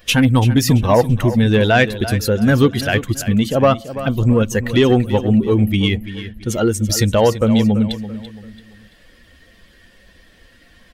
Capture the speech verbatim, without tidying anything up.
wahrscheinlich noch ein bisschen brauchen, tut mir sehr leid, beziehungsweise, na, wirklich leid tut's mir nicht, aber einfach nur als Erklärung, warum irgendwie das alles ein bisschen dauert bei mir im Moment.